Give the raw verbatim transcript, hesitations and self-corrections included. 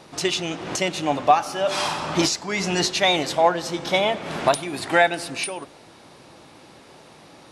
Tension, tension on the bicep. He's squeezing this chain as hard as he can, like he was grabbing some shoulder.